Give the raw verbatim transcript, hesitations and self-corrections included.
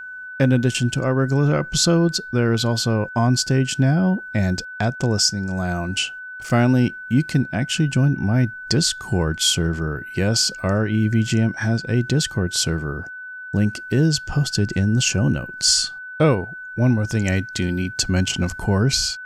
In addition to our regular episodes, there is also On Stage Now and At the Listening Lounge. Finally, you can actually join my Discord server. Yes, R E V G M has a Discord server. Link is posted in the show notes. Oh, one more thing I do need to mention, of course.